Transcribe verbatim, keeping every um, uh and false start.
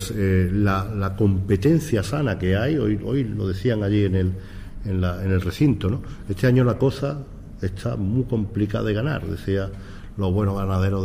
Eh, la, la competencia sana que hay, hoy, hoy lo decían allí en el, en, la, en el recinto, ¿no? Este año la cosa está muy complicada de ganar, decía los buenos ganaderos